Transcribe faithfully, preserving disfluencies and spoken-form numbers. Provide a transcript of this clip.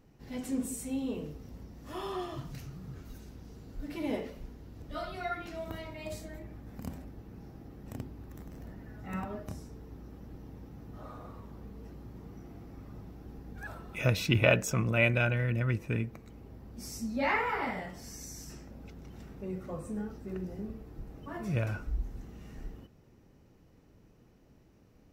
That's insane. Look at it. Don't you already know my masonry? Alex? Yeah, she had some land on her and everything. Yes! Are you close enough? Zoom in? What? Yeah.